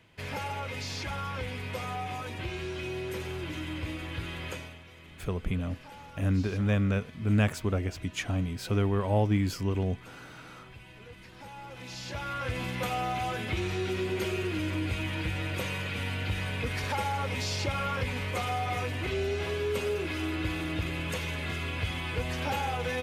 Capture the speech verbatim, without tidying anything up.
Filipino, and and then the, the next would I guess be Chinese. So there were all these little